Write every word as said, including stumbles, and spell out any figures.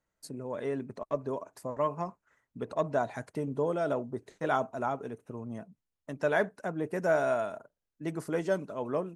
اللي هو ايه اللي بتقضي وقت فراغها بتقضي على الحاجتين دول لو بتلعب العاب الكترونيه. انت لعبت قبل كده ليج اوف ليجند او لول؟